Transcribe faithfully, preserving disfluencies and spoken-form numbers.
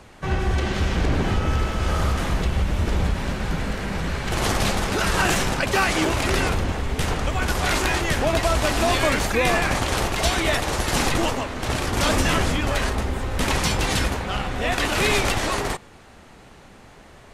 I got you! What about the numbers, Claw? Oh, yeah! Whoa! Not now, you! Ah, damn it!